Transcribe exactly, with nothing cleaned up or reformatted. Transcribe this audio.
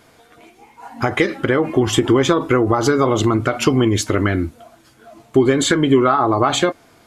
Aquest preu constitueix el preu base de l'esmentat subministrament, podent-se millorar a la baixa